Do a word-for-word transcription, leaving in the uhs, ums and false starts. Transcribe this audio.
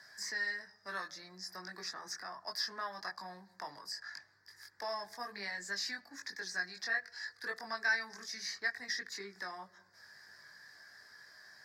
rodzin z Dolnego Śląska otrzymało taką pomoc w formie zasiłków czy też zaliczek, które pomagają wrócić jak najszybciej do